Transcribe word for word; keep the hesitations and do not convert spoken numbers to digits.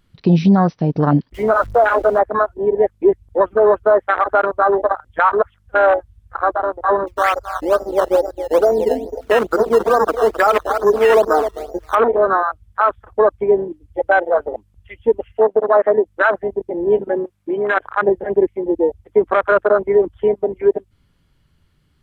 өткен жиналыста айтылған. Жиналыста аудан әкімі Мейірбек осындай осындай сағаттарыңызды алуға жарлық шықты, сағаттарыңызды алыңыздар. Одан кейін сен бір жерде боламын, сен жарлыққа көрме боламын. Қалың ғана тасық болады деген бәрі жаздым. Сөйтсе біз солдырып айқайлап, заң сендерген менмін, менен аты қандай заң керек сендерде. Сен прокуратурадан жібердім, сенбін жібердім.